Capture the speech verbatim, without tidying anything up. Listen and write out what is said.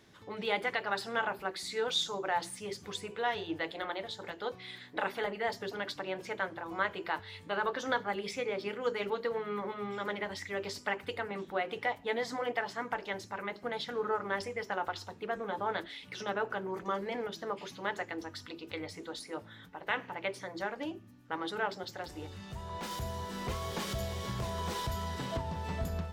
Un viatge que acaba sent una reflexió sobre si és possible i de quina manera, sobretot, refer la vida després d'una experiència tan traumàtica. De debò que és una delícia llegir-lo. Delbo té un, una manera d'escriure que és pràcticament poètica i a més és molt interessant perquè ens permet conèixer l'horror nazi des de la perspectiva d'una dona, que és una veu que normalment no estem acostumats a que ens expliqui aquella situació. Per tant, per aquest Sant Jordi, La mesura dels nostres dies.